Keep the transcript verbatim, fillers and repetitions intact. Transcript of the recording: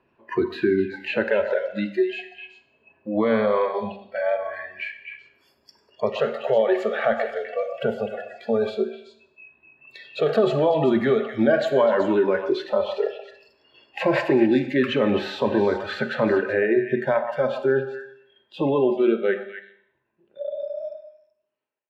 put to check out that leakage. Well, bad range. I'll check the quality for the heck of it, but I'm definitely going to replace it. So it does well into the good, and that's why I really like this tester. Testing leakage on something like the six hundred A Hickok tester, it's a little bit of a